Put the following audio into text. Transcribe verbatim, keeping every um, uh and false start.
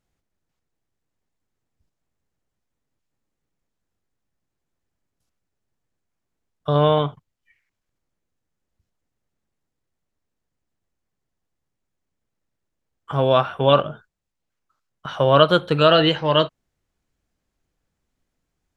اه. هو حوار حوارات التجارة دي حوارات.